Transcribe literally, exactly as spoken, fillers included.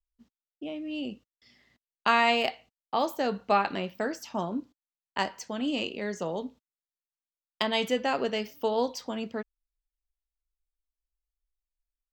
Yay me. I also bought my first home at twenty-eight years old, and I did that with a full twenty percent